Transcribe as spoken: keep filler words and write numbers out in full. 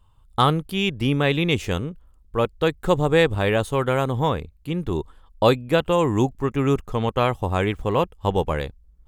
আনকি ডিমাইলিনেচন প্ৰত্যক্ষভাৱে ভাইৰাছৰ দ্বাৰা নহয়, কিন্তু অজ্ঞাত ৰোগ প্ৰতিৰোধ ক্ষমতাৰ সঁহাৰিৰ ফলত হ'ব পাৰে।